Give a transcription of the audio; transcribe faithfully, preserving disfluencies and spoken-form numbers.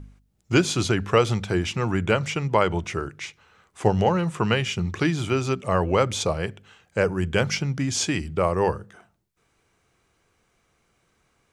This is a presentation of Redemption Bible Church. For more information, please visit our website at redemption b c dot org.